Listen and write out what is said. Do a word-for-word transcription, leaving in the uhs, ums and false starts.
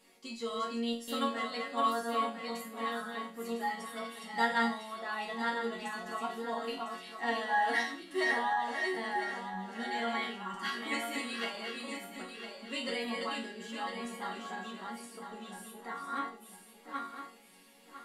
Tutti i giorni sono delle cose che sembrano un po' diverse dalla moda e da quello che si trova fuori, eh, però eh, non ero mai arrivata a questi livelli, vedremo quando riuscirò a mostrare la mia sovranità.